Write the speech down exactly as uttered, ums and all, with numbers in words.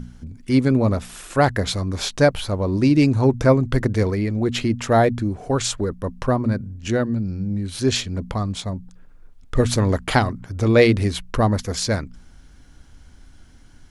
even won a fracas on the steps of a leading hotel in Piccadilly in which he tried to horsewhip a prominent German musician upon some personal account, delayed his promised ascent.